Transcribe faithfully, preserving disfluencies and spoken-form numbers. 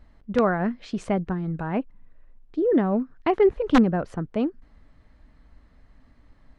"Dora," she said by and by, "do you know, I've been thinking about something."